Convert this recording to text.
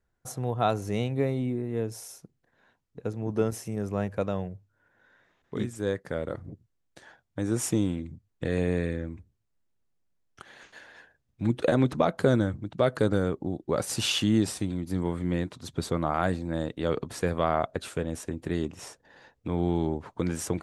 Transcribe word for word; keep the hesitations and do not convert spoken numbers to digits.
máximo Rasengan e, e as, as mudancinhas lá em cada um. E Pois é, cara. Mas assim, é muito, é muito bacana, muito bacana o, o assistir assim, o desenvolvimento dos personagens, né? E a- observar a diferença entre eles. No, quando eles são